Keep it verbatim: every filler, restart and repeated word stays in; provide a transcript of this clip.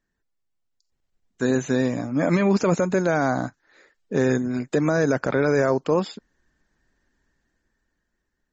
Sí, sí. A mí, a mí me gusta bastante la, el tema de la carrera de autos.